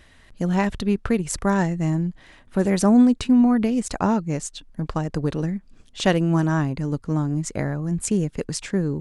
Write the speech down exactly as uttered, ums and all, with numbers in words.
You'll have to be pretty spry, then, for there's only two more days to August, replied the whittler, shutting one eye to look along his arrow and see if it was true.